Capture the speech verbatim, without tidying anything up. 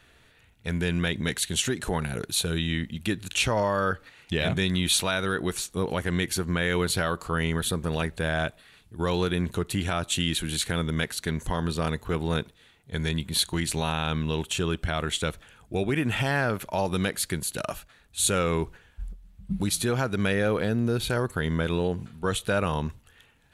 and then make Mexican street corn out of it. So you, you get the char, yeah. and then you slather it with like a mix of mayo and sour cream or something like that. You roll it in cotija cheese, which is kind of the Mexican Parmesan equivalent, and then you can squeeze lime, little chili powder stuff. Well, we didn't have all the Mexican stuff, so we still had the mayo and the sour cream, made a little, brushed that on.